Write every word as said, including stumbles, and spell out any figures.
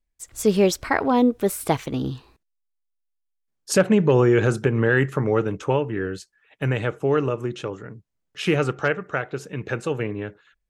So here's part one with Stephanie. Stephanie Beaulieu has been married for more than twelve years, and they have four lovely children. She has a private practice in Pennsylvania,